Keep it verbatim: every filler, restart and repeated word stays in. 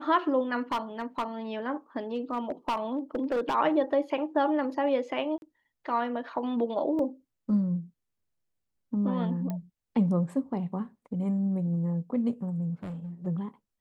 hết luôn năm phần, năm phần là nhiều lắm, hình như coi một phần cũng từ tối cho tới sáng sớm năm sáu giờ sáng, coi mà không buồn ngủ luôn. Ừ. Nhưng mà Ừ. ảnh hưởng sức khỏe quá, thế nên mình ờ, quyết định là mình phải dừng lại.